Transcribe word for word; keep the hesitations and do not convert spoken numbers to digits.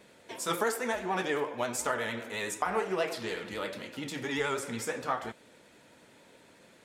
So the first thing that you want to do when starting is find what you like to do. Do you like to make YouTube videos? Can you sit and talk to